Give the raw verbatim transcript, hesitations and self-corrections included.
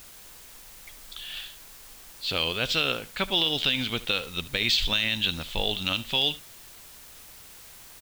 So that's a couple little things with the, the base flange and the fold and unfold.